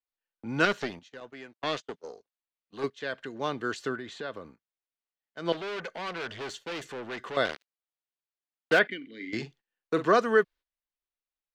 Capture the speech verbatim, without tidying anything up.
Nothing shall be impossible. Luke chapter one, verse thirty-seven. And the Lord honored his faithful request. Secondly, the brother